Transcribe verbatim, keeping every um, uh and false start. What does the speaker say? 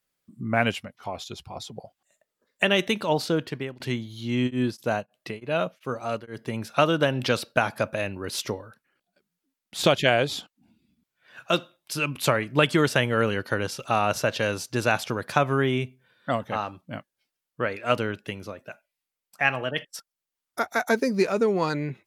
management cost as possible. And I think also to be able to use that data for other things other than just backup and restore. Such as? Uh, so, sorry, like you were saying earlier, Curtis, uh, such as disaster recovery. Oh, okay. Um, yeah. Right. Other things like that. Analytics. I, I think the other one